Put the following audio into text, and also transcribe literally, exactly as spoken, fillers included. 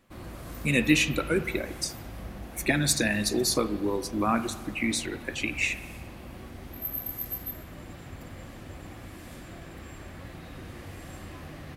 In addition to opiates, Afghanistan is also the world's largest producer of hashish.